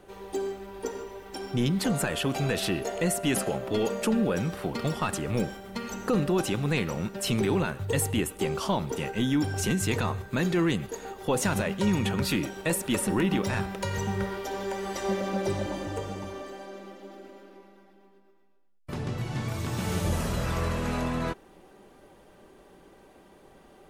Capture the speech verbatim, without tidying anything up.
您正在收听的是 S B S 广播中文普通话节目，更多节目内容请浏览 s b s 点 com 点 a u 闲斜杠 Mandarin 或下载应用程序 S B S Radio App。